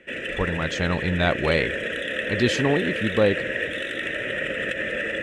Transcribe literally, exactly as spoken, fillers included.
supporting my channel in that way. Additionally, if you'd like